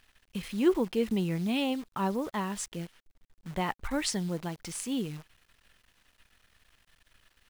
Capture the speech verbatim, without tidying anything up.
If you will give me your name, I will ask if that person would like to see you.